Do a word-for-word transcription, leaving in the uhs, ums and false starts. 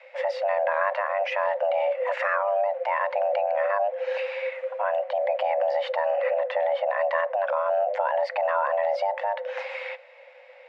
professionellen Berater einschalten, die Erfahrung mit derartigen Dingen haben. Und die begeben sich dann natürlich in einen Datenraum, wo alles genau analysiert wird.